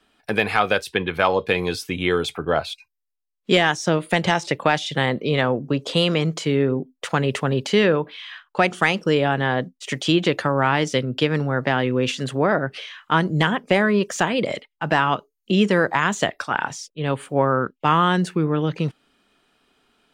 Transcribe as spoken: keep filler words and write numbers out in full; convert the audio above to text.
and then how that's been developing as the year has progressed? Yeah, so fantastic question. And, you know, we came into twenty twenty-two, quite frankly, on a strategic horizon, given where valuations were, uh, not very excited about either asset class. You know, for bonds, we were looking